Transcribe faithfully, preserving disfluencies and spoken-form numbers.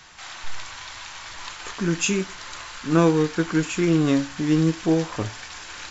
включи новые приключения винни пуха